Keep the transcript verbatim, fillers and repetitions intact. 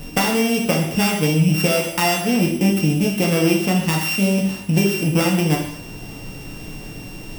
Finally, from Kevin, he said, I agree with Uchi, this generation has seen this grinding up.